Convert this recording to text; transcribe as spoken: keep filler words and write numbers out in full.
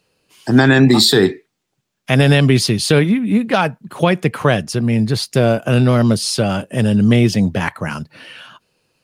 And then N B C. And then N B C. So you you got quite the creds. I mean, just uh, an enormous uh, and an amazing background.